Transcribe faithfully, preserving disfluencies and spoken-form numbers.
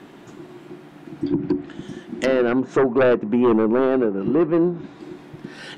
And I'm so glad to be in the land of the living.